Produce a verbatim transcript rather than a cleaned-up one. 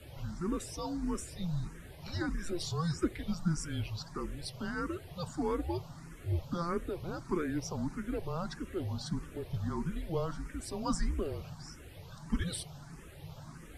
Elas são, assim, realizações daqueles desejos que estavam em espera, na forma voltada, né, para essa outra gramática, para esse outro material de linguagem, que são as imagens. Por isso,